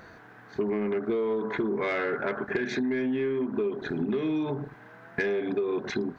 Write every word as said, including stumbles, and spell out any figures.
So we're going to go to our application menu, go to new, and go to